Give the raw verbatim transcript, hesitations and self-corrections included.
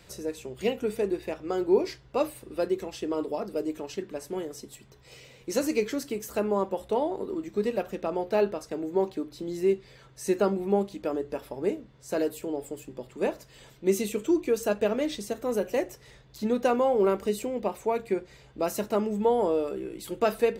Ces actions. Rien que le fait de faire main gauche, pof, va déclencher main droite, va déclencher le placement et ainsi de suite. Et ça, c'est quelque chose qui est extrêmement important du côté de la prépa mentale, parce qu'un mouvement qui est optimisé, c'est un mouvement qui permet de performer. Ça, là-dessus, on enfonce une porte ouverte. Mais c'est surtout que ça permet chez certains athlètes qui, notamment, ont l'impression parfois que bah, certains mouvements, euh, ils sont pas faits